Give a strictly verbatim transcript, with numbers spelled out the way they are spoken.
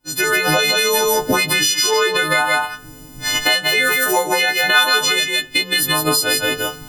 During the new we destroy the wrath, and therefore we acknowledge it in his most